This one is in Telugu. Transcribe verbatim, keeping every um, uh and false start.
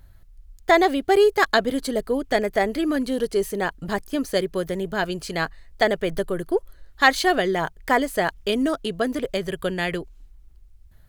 తన విపరీత అభిరుచులకు తన తండ్రి మంజూరు చేసిన భత్యం సరిపోదని భావించిన తన పెద్ద కొడుకు హర్ష వల్ల కలశ ఎన్నో ఇబ్బందులు ఎదుర్కొన్నాడు.